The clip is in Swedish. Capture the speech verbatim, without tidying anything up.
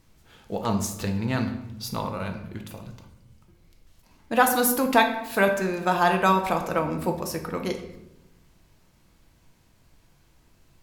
Och ansträngningen snarare än utfallet. Då. Rasmus, stort tack för att du var här idag och pratade om fotbollspsykologi.